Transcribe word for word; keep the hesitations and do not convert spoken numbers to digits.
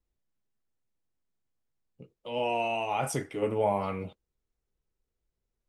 Oh, that's a good one.